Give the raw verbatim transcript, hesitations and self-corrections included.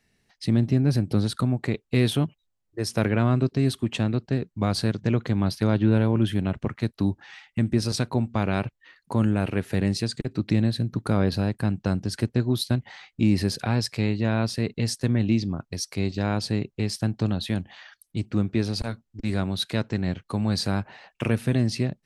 ¿Sí me entiendes? Entonces, como que eso de estar grabándote y escuchándote va a ser de lo que más te va a ayudar a evolucionar porque tú empiezas a comparar con las referencias que tú tienes en tu cabeza de cantantes que te gustan y dices, ah, es que ella hace este melisma, es que ella hace esta entonación. Y tú empiezas a, digamos que a tener como esa referencia